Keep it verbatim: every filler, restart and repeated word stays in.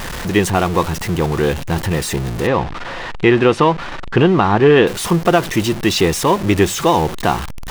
느린 사람과 같은 경우를 나타낼 수 있는데요. 예를 들어서 그는 말을 손바닥 뒤집듯이 해서 믿을 수가 없다.